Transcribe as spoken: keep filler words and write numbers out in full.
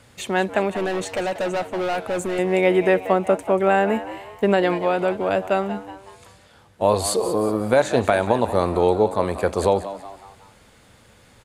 És mentem, úgyhogy nem is kellett azzal foglalkozni, hogy még egy időpontot foglalni, úgyhogy nagyon boldog voltam. Az versenypályán vannak olyan dolgok, amiket az autó